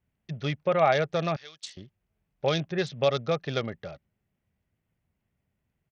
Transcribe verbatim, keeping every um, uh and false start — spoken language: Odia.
ଏହି ଦ୍ୱୀପର ଆୟତନ ହେଉଛି ପଇଁତିରିଶ ବର୍ଗ କିଲୋମିଟର ।